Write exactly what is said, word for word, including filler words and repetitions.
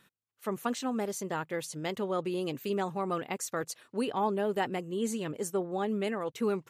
From functional medicine doctors to mental well-being and female hormone experts, we all know that magnesium is the one mineral to improve